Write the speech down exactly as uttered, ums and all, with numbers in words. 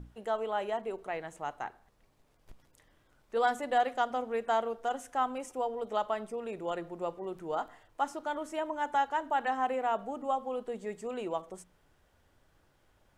tiga wilayah di Ukraina Selatan. Dilansir dari kantor berita Reuters, Kamis dua puluh delapan Juli dua ribu dua puluh dua, pasukan Rusia mengatakan pada hari Rabu dua puluh tujuh Juli waktu